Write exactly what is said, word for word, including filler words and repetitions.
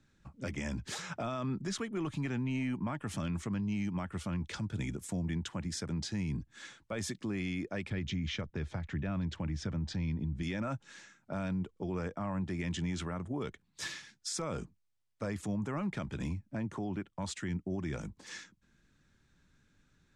Again. Um, this week we're looking at a new microphone from a new microphone company that formed in twenty seventeen. Basically, A K G shut their factory down in twenty seventeen in Vienna, and all their R and D engineers were out of work. So they formed their own company and called it Austrian Audio.